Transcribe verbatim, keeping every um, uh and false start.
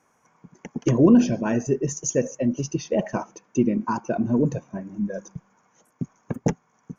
Ironischerweise ist es letztendlich die Schwerkraft, die den Adler am Herunterfallen hindert.